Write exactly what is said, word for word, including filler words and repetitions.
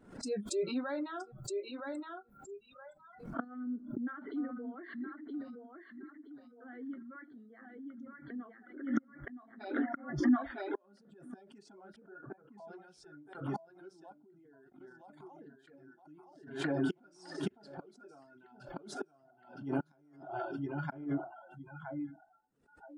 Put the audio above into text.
Do you have duty right now? Duty right now? Duty right now? Um, not anymore. Not anymore. Not anymore. Uh, he's working. Yeah, uh, he's working. And okay. And okay. Well, Zinja, thank you so much for, for calling us and for calling us. Good luck with your your college. And please uh, keep us keep us posted on uh, posted on uh, you know how you uh, you know how you you know how you.